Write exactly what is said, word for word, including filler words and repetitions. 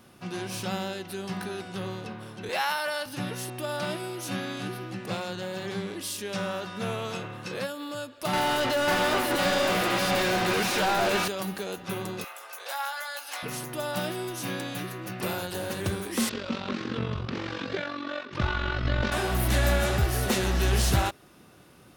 Дышать дым-ка-дно, я разрушу твою жизнь, подарю еще одну, и мы подохнем. Дышать дым-ка-дно, я разрушу твою жизнь, подарю еще одну, и мы подохнем.